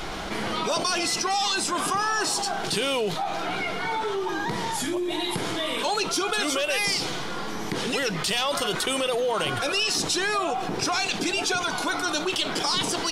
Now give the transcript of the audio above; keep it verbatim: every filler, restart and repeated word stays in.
The Magistral is reversed. Two. Two minutes remaining. Only two minutes. Two minutes. We're down to the two-minute warning. And these two trying to pin each other quicker than we can possibly